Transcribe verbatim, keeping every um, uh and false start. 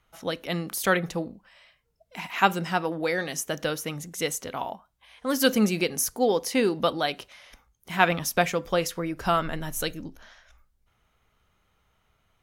like, and starting to have them have awareness that those things exist at all. And those are things you get in school too, but like having a special place where you come and that's like